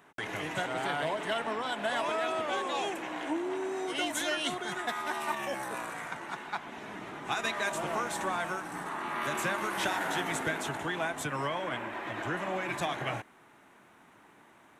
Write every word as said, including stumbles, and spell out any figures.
Oh, he's got him a run now, but he has to back off. Easy. I think that's the first driver that's ever chopped Jimmy Spencer three laps in a row and, and driven away to talk about it.